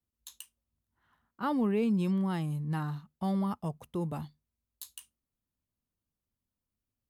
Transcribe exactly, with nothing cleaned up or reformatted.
Amụrụ enyi m nwanyị na ọnwa Ọktoba.